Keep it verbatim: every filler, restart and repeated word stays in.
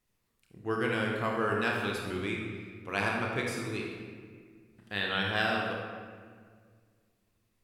We're gonna cover a Netflix movie, but I have my picks of the week, and I have